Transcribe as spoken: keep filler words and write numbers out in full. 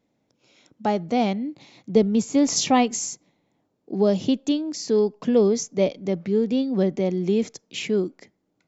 by then the missile strikes were hitting so close that the building where they lived shook